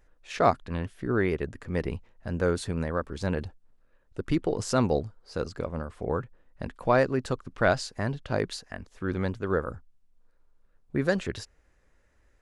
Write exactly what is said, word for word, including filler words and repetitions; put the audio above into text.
shocked and infuriated the committee and those whom they represented. The people assembled, says Governor Ford, and quietly took the press and types and threw them into the river. We venture to